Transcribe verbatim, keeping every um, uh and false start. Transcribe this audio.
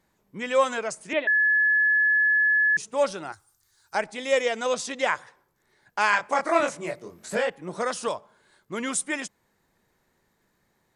Миллионы расстреляны, уничтожено, артиллерия на лошадях, а патронов нету. Представляете? Ну хорошо, но не успели...